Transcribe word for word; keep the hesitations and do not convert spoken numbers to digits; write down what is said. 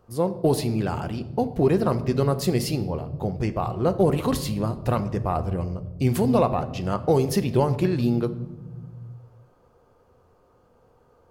Amazon o similari, oppure tramite donazione singola con PayPal o ricorsiva tramite Patreon. In fondo alla pagina ho inserito anche il link